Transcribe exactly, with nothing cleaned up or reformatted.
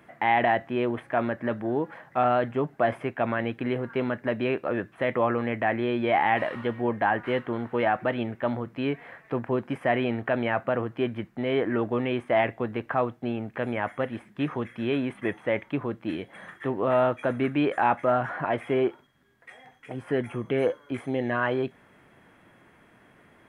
Add आती है उसका मतलब वो जो पैसे कमाने के लिए होते हैं, मतलब ये वेबसाइट वालों ने डाली है। ये ऐड जब वो डालते हैं तो उनको यहाँ पर इनकम होती है, तो बहुत ही सारी इनकम यहाँ पर होती है। जितने लोगों ने इस ऐड को देखा उतनी इनकम यहाँ पर इसकी होती है, इस वेबसाइट की होती है। तो आ, कभी भी आप ऐसे इस झूठे इसमें ना आए